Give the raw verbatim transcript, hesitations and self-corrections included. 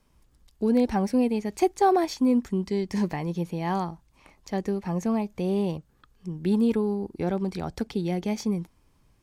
오늘 방송에 대해서 채점하시는 분들도 많이 계세요. 저도 방송할 때 미니로 여러분들이 어떻게 이야기하시는지